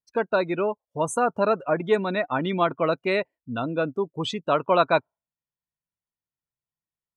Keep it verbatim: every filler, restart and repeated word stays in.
ಅಚ್ಕಟ್ಟಾಗಿರೋ ಹೊಸ ಥರದ್ ಅಡ್ಗೆ ಮನೆ ಅಣಿ ಮಾಡ್ಕೊಳಕ್ಕೆ ನಂಗಂತೂ ಖುಷಿ ತಡ್ಕೊಳಕ್ಕಾಗ್